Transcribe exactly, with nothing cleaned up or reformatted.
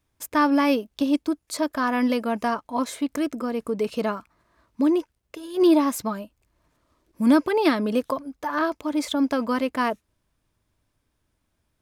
प्रस्तावलाई केही तुच्छ कारणले गर्दा अस्वीकृत गरेको देखेर म निकै निराश भएँ। हुन पनि हामीले कम्ता परिश्रम त गरेका।